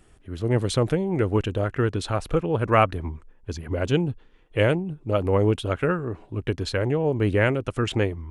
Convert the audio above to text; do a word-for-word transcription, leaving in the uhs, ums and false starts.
He was looking for something of which a doctor at this hospital had robbed him, as he imagined, and, not knowing which doctor, looked at this annual and began at the first name.